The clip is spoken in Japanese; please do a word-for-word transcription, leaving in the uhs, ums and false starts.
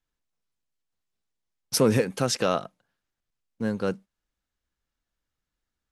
そうね、確か、なんか、